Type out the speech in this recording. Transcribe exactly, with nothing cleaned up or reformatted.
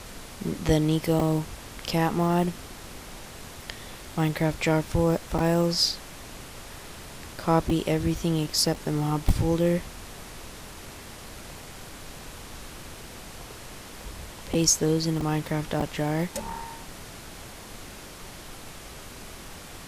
the Nico cat mod, Minecraft jar files, copy everything except the mob folder, paste those into Minecraft.jar,